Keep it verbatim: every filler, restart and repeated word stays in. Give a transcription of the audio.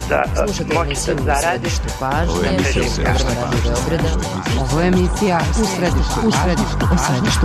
Slušajte emisiju U središtu pažnje, u središtu Beograda. Ovo je emisija U središtu, u središtu, u središtu